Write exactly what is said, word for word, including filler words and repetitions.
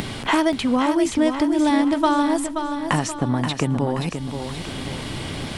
Haven't you always lived in the land of Oz? Asked the Munchkin boy.